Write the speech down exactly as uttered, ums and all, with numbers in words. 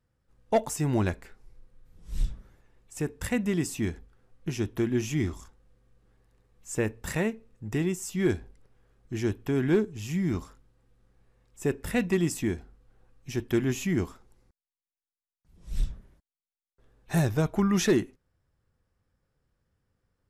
أقسم لك. C'est très délicieux. Je te le jure. C'est très délicieux. Je te le jure. C'est très délicieux. Je te le jure. هذا كل شيء.